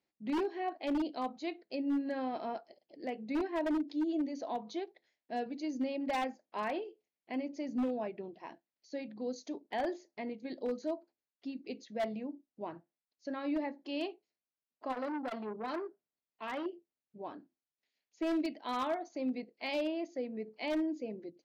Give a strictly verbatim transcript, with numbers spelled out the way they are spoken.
Do you have any object in uh, uh, like do you have any key in this object uh, which is named as I, and it says no, I don't have. So it goes to else and it will also keep its value one. So now you have K, column value one, I one. Same with R, same with A, same with N, same with